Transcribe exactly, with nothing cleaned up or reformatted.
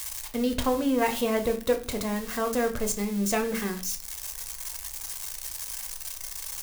and he told me that he had abducted her and held her a prisoner in his own house.